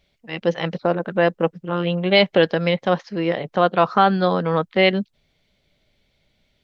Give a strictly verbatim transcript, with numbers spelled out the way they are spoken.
Eh, Pues he empezado la carrera de profesor de inglés, pero también estaba estudiando, estaba trabajando en un hotel